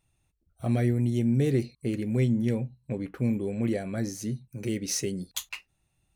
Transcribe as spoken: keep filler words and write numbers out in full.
Amayuuni y'emmere erimu ennyo mu bitundu omuli amazzi ng'ebisenyi.